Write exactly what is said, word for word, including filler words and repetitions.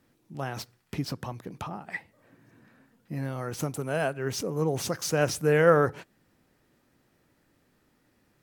last piece of pumpkin pie, you know, or something like that. There's a little success there. Or